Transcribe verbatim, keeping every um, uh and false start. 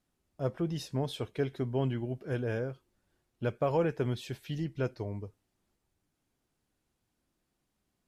(Applaudissements sur quelques bancs du groupe L R.) La parole est à Monsieur Philippe Latombe.